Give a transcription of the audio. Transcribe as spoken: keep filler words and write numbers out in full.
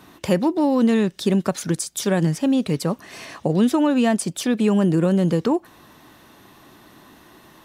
대부분을 기름값으로 지출하는 셈이 되죠. 어, 운송을 위한 지출 비용은 늘었는데도